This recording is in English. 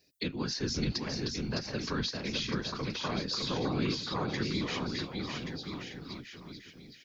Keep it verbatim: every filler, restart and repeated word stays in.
It was his intent that the first issue comprised solely contributions.